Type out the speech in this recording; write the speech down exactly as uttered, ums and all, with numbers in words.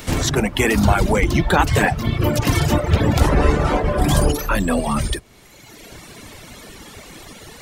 was gonna get in my way. You got that? I know I'm